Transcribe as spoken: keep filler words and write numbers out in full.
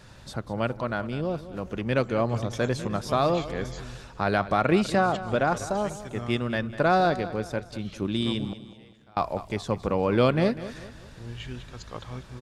A comer con amigos, lo primero que vamos a hacer es un asado, que es a la parrilla, brasas, que tiene una entrada que puede ser chinchulín o queso provolone.